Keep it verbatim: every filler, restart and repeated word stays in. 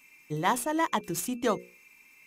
Enlázala a tu sitio